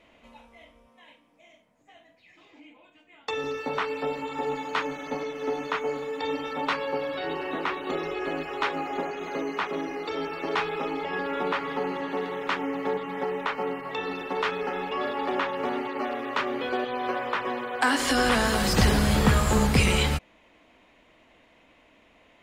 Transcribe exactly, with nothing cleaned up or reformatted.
I thought I was doing okay.